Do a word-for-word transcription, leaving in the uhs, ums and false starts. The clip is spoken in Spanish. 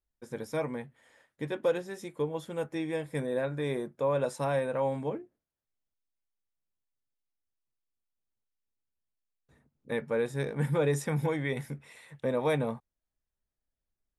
estresarme. ¿Qué te parece si jugamos una trivia en general de toda la saga de Dragon Ball? Me parece, me parece muy bien. Pero bueno,